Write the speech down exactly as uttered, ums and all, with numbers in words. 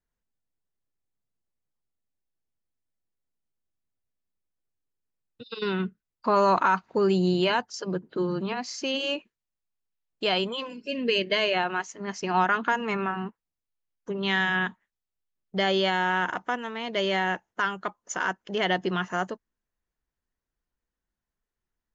Hmm, kalau aku lihat sebetulnya sih, ya ini mungkin beda ya, masing-masing orang kan memang punya daya apa namanya daya tangkap saat dihadapi masalah tuh